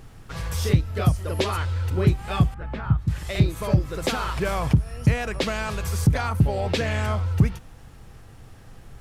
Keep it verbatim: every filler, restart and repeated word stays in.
Shake up the block, wake up the cops, aim for the top. Yo, air the ground, let the sky fall down. We